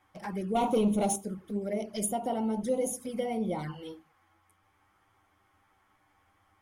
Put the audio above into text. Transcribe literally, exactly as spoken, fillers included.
Adeguate infrastrutture è stata la maggiore sfida negli anni.